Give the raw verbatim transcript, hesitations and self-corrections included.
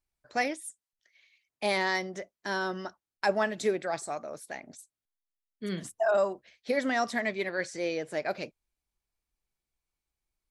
workplace. And um, I wanted to address all those things. Mm. So here's my alternative university. It's like, okay,